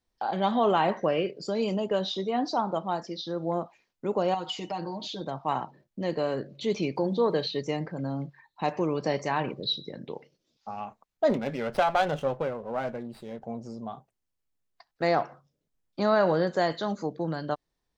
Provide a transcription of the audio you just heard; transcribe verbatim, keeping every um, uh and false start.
呃，然后来回，所以那个时间上的话，其实我如果要去办公室的话，那个具体工作的时间可能还不如在家里的时间多。啊，那你们比如加班的时候会有额外的一些工资吗？没有，因为我是在政府部门的，